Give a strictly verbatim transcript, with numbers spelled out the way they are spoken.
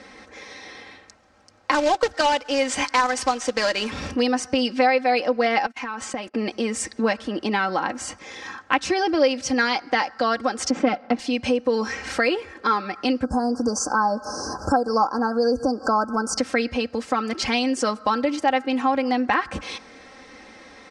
Our walk with God is our responsibility. We must be very, very aware of how Satan is working in our lives. I truly believe tonight that God wants to set a few people free. Um, in preparing for this, I prayed a lot, and I really think God wants to free people from the chains of bondage that have been holding them back.